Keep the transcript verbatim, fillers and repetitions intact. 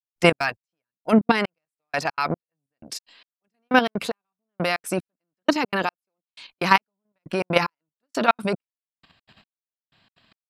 debattieren. Und meine Gäste heute Abend sind Unternehmerin Clara Hunnenberg, sie von dritter Generation, die Heike Hunnenberg GmbH in Düsseldorf.